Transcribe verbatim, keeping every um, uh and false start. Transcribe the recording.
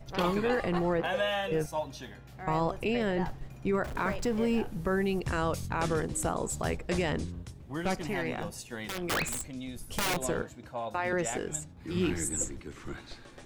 stronger and more and then salt and sugar. All right, and you are actively burning out aberrant cells, like again, We're just bacteria, gonna have to go straight fungus, you can use the cancer, we call viruses, yeasts. You're gonna be good friends.